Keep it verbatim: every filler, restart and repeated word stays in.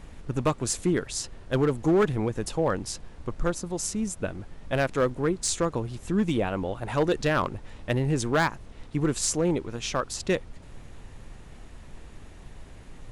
But the buck was fierce, and would have gored him with its horns, but Percival seized them, and after a great struggle he threw the animal and held it down, and in his wrath he would have slain it with a sharp stick.